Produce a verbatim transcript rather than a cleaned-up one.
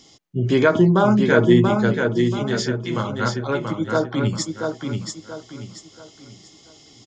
Impiegato in banca, Impiegato dedica, in banca dedica dei fine settimana all'attività alpinistica.